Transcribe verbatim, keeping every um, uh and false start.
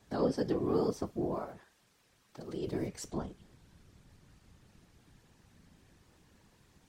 Those are the rules of war, the leader explained.